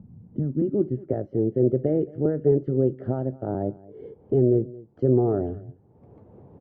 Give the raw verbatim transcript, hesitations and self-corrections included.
Their legal discussions and debates were eventually codified in the Gemara.